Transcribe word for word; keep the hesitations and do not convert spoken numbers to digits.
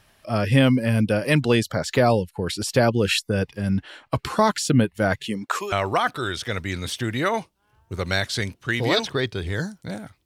Uh, him and uh, and Blaise Pascal, of course, established that an approximate vacuum could... Uh, Rocker is going to be in the studio with a MaxInc preview. Well, that's great to hear. Yeah.